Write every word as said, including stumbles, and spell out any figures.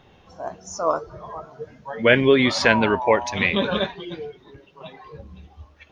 So. When will you send the report to me?